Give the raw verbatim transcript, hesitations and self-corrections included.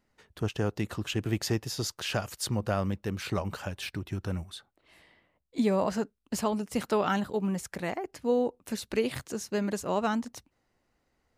Du hast den Artikel geschrieben. Wie sieht das Geschäftsmodell mit dem Schlankheitsstudio dann aus? Ja, also es handelt sich hier eigentlich um ein Gerät, das verspricht, dass wenn man das anwendet,